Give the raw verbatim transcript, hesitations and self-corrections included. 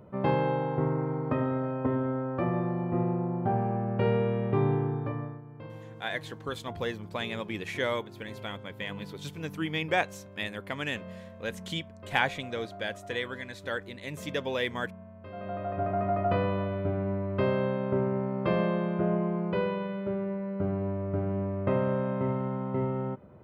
Uh, extra personal plays. Been playing M L B The Show. Been spending some time with my family. So it's just been the three main bets. Man, they're coming in. Let's keep cashing those bets. Today we're going to start in N C double A March.